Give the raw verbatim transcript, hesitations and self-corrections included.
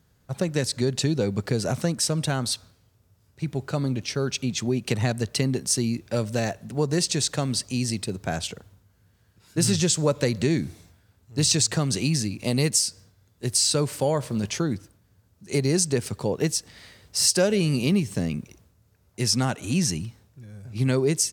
I think that's good too, though, because I think sometimes people coming to church each week can have the tendency of that, well, this just comes easy to the pastor. This is just what they do. This just comes easy. And it's it's so far from the truth. It is difficult. It's studying anything is not easy. Yeah. You know, it's